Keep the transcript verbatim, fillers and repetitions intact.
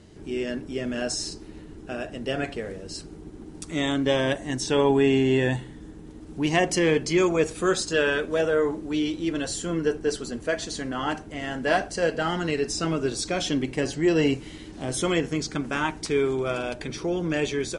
in E M S uh, endemic areas. And uh, and so we uh, we had to deal with first uh, whether we even assumed that this was infectious or not, and that uh, dominated some of the discussion because really uh, so many of the things come back to uh, control measures